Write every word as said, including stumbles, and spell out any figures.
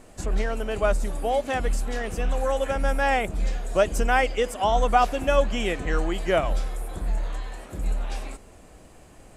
From here in the Midwest, who both have experience in the world of M M A, but tonight it's all about the no-gi, and here we go.